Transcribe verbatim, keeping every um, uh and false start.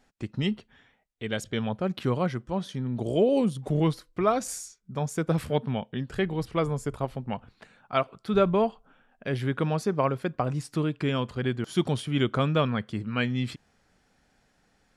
technique et l'aspect mental qui aura, je pense, une grosse, grosse place dans cet affrontement. Une très grosse place dans cet affrontement. Alors, tout d'abord, euh, je vais commencer par le fait, par l'historique qu'il y a entre les deux. Ceux qui ont suivi le countdown, hein, qui est magnifique.